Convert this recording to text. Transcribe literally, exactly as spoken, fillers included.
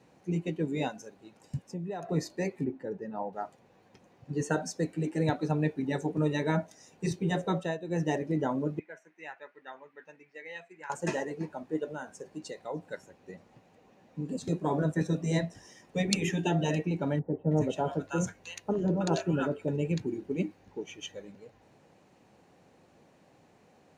Click है जो we answer की, सिंपली आपको इस पर क्लिक कर देना होगा। जैसे आप इस पर क्लिक करेंगे आपके सामने पीडीएफ ओपन हो जाएगा। इस पीडीएफ को आप चाहे तो कैसे डायरेक्टली डाउनलोड भी कर सकते हैं, यहाँ पे आपको डाउनलोड बटन दिख जाएगा, या फिर यहाँ से डायरेक्टली कंप्लीट अपना आंसर की चेकआउट कर सकते हैं। उनके कोई प्रॉब्लम फेस होती है, कोई भी इशू तो आप डायरेक्टली कमेंट सेक्शन में बता सकते हैं, हम लगभग आपकी मदद करने की पूरी पूरी कोशिश करेंगे।